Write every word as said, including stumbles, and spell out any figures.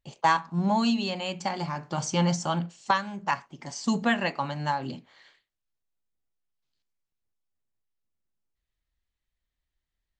Está muy bien hecha, las actuaciones son fantásticas, súper recomendable.